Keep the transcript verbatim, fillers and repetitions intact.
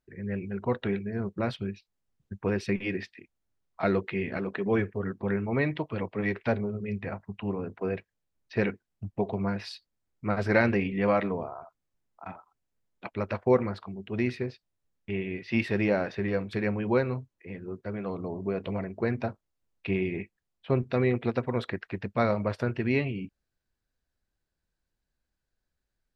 en el, en el corto y el medio plazo es de poder seguir este, a lo que, a lo que voy por el, por el momento, pero proyectarme nuevamente a futuro, de poder ser un poco más, más grande y llevarlo a, a, a plataformas, como tú dices. Eh, sí, sería, sería, sería muy bueno, eh, lo- también lo, lo voy a tomar en cuenta, que son también plataformas que, que te pagan bastante bien y